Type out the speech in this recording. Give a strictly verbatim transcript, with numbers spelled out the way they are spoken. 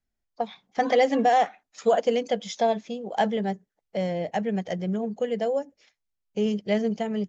صح، فأنت لازم بقى في الوقت اللي أنت بتشتغل فيه وقبل ما ت آآ قبل ما تقدّم لهم كل دوّة إيه، لازم تعمل